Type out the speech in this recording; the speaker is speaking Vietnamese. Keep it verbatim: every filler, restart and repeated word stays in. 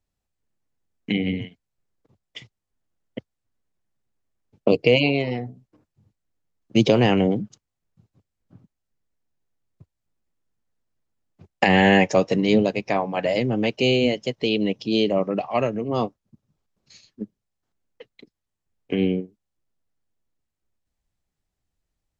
Ừ. Rồi cái đi chỗ nào nữa? À, cầu tình yêu là cái cầu mà để mà mấy cái trái tim này kia đồ đỏ đỏ rồi đúng không? Ừ.